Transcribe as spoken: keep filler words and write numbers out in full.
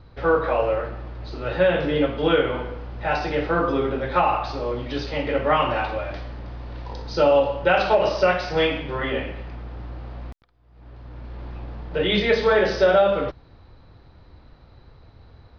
her color. So the hen, being a blue, has to give her blue to the cock, so you just can't get a brown that way. So that's called a sex-linked breeding. The easiest way to set up a